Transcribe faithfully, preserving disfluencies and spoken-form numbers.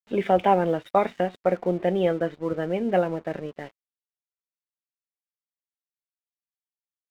Li faltaven les forces per contenir el desbordament de la maternitat.